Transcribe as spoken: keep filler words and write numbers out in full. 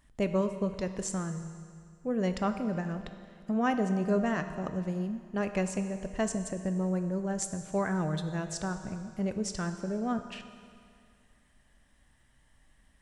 They both looked at the sun. What are they talking about? And why doesn't he go back, thought Levine, not guessing that the peasants had been mowing no less than four hours without stopping, and it was time for their lunch.